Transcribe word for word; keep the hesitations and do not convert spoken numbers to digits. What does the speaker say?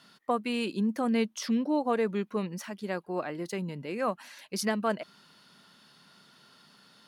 법이 인터넷 중고 거래 물품 사기라고 알려져 있는데요. 지난번